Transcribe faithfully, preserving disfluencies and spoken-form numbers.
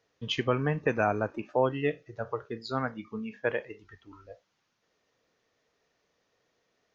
Principalmente da latifoglie e da qualche zona di conifere e di betulle.